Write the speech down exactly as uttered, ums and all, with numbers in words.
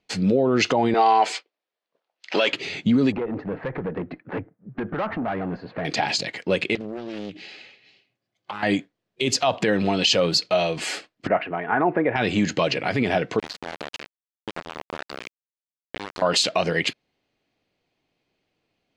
mortars going off. Like, you really get into the thick of it. They do, like, the production value on this is fantastic. Like, it really, I, it's up there in one of the shows of production value. I don't think it had a huge budget. I think it had a pretty small budget in regards to other H B O.